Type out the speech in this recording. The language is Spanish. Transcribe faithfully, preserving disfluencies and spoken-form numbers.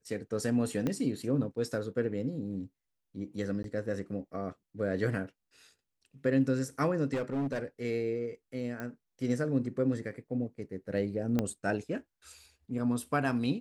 ciertas emociones y sí, uno puede estar súper bien y, y, y esa música te hace como, ah, voy a llorar. Pero entonces, ah, bueno, te iba a preguntar, eh, eh, ah, ¿tienes algún tipo de música que como que te traiga nostalgia? Digamos, para mí,